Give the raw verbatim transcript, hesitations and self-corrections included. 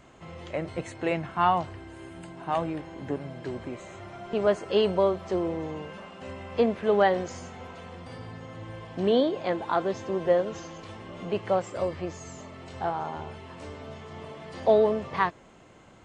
and explain how how you didn't do this. He was able to influence me and other students because of his uh, own passion.